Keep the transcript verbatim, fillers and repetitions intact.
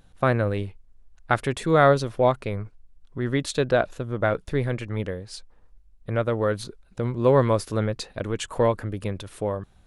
Finally, after two hours of walking, we reached a depth of about three hundred meters. In other words, the lowermost limit at which coral can begin to form.